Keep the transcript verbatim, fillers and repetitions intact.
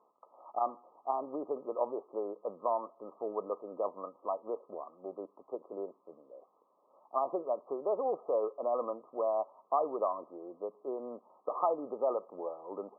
Um, and we think that obviously advanced and forward-looking governments like this one will be particularly interested in this. And I think that's true. There's also an element where I would argue that in the highly developed world, and